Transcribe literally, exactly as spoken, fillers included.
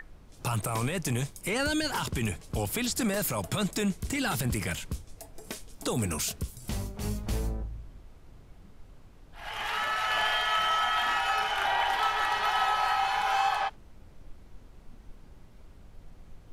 Panta á netinu eða með appinu og fylgstu með frá pöntun til afhendingar. Dominos.